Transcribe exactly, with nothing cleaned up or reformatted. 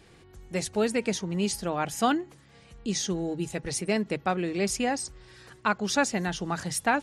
después de que su ministro Garzón y su vicepresidente Pablo Iglesias acusasen a Su Majestad